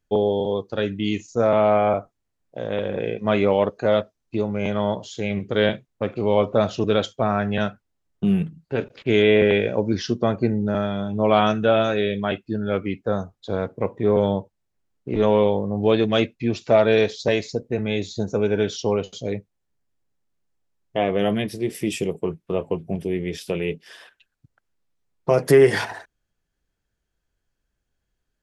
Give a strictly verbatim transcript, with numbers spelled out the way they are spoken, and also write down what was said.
tra Ibiza, eh, Maiorca, più o meno sempre, qualche volta a sud della Spagna, Mm. perché ho vissuto anche in, eh, in Olanda e mai più nella vita, cioè proprio io non voglio mai più stare sei sette mesi senza vedere il sole, sai? È veramente difficile quel- da quel punto di vista lì. Infatti,